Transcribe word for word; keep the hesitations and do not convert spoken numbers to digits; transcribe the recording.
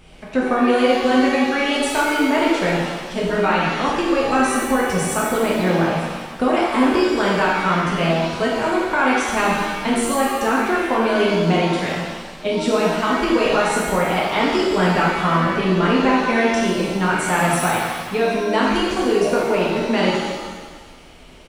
Formulated blend of ingredients found in MediTrim can provide healthy weight loss support to supplement your life. Go to M D blend dot com today, click on the Products tab, and select Doctor Formulated MediTrim. Enjoy healthy weight loss support at M D blend dot com with a money-back guarantee if not satisfied. You have nothing to lose but weight with MediTrim.